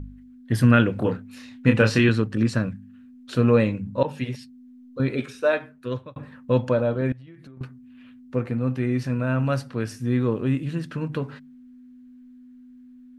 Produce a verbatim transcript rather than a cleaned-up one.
Es una locura. Mientras ellos lo utilizan solo en Office, o- exacto, o para ver YouTube, porque no utilizan nada más, pues digo, oye, yo les pregunto,